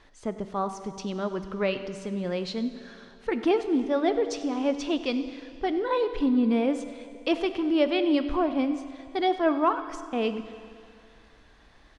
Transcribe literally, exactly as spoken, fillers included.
said the false Fatima with great dissimulation. "Forgive me the liberty I have taken, but my opinion is, if it can be of any importance, that if a roc's egg